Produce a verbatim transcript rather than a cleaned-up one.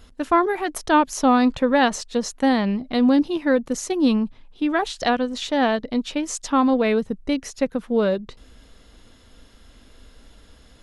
The farmer had stopped sawing to rest just then, and when he heard the singing, he rushed out of the shed and chased Tom away with a big stick of wood.